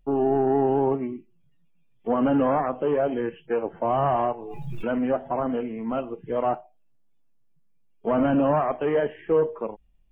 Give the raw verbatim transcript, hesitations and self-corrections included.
ومن أعطي الاستغفار لم يحرم المغفرة، ومن أعطي الشكر